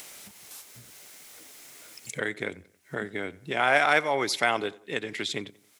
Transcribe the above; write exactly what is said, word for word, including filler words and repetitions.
Very good. Very good. Yeah, I, I've always found it, it interesting to